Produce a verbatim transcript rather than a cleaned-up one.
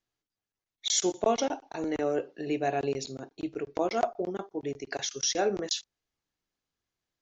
S'oposa al neoliberalisme i proposa una política social més forta.